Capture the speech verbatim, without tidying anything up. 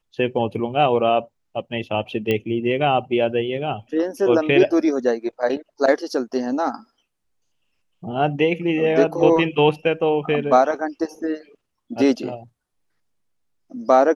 से पहुंच लूंगा, और आप अपने हिसाब से देख लीजिएगा, आप भी आ जाइएगा। ट्रेन से और लंबी फिर दूरी हो जाएगी भाई, फ्लाइट से चलते हैं ना। हाँ देख अब लीजिएगा, देखो, दो तीन दोस्त है तो फिर। बारह घंटे से, जी जी, अच्छा। बारह